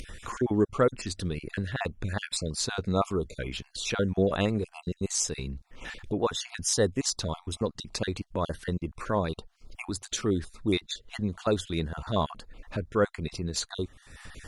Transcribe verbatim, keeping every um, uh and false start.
cruel reproaches to me, and had, perhaps on certain other occasions, shown more anger than in this scene. But what she had said this time was not dictated by offended pride. It was the truth which, hidden closely in her heart, had broken it in escape.